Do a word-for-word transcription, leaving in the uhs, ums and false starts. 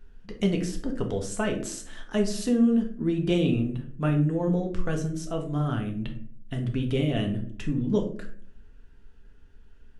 inexplicable sights, I soon regained my normal presence of mind and began to look.